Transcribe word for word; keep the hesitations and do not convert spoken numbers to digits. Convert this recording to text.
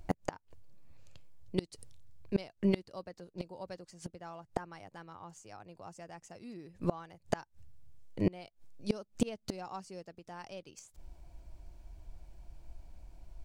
että nyt, me, nyt opetu, niin kuin opetuksessa pitää olla tämä ja tämä asia, niin kuin asiat X ja Y, vaan että ne jo tiettyjä asioita pitää edistää.